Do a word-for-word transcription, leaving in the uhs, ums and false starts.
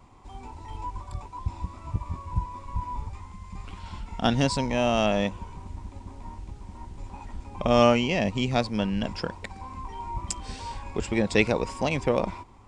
And here's some guy. Uh, yeah, he has Manectric, which we're going to take out with Flamethrower.